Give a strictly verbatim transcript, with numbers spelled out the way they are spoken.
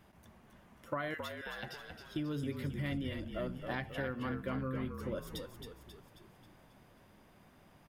Prior to that, he was the companion of actor Montgomery Clift.